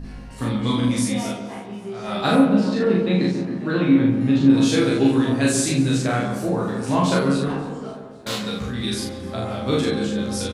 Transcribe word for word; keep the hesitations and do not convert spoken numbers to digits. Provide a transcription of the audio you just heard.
from the moment he sees it. Uh, I don't necessarily think it's really even mentioned in the show that Wolverine has seen this guy before, because Longshot was in the previous uh, Mojo Vision episode.